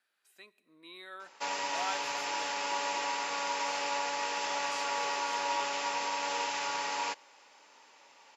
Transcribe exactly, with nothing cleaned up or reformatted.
Think near.